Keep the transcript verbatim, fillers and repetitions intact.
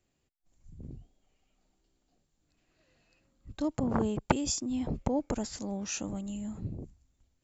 топовые песни по прослушиванию